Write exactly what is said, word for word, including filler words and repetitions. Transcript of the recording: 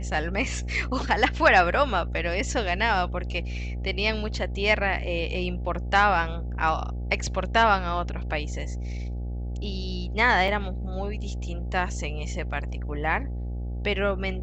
al mes. Ojalá fuera broma, pero eso ganaba porque tenían mucha tierra eh, e importaban, a, exportaban a otros países. Y nada, éramos muy distintas en ese particular, pero me